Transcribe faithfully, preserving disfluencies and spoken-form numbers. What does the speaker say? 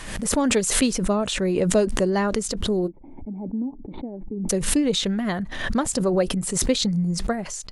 The Swanderer's feat of archery evoked the loudest applause, and had not the sheriff been so foolish a man, must have awakened suspicion in his breast.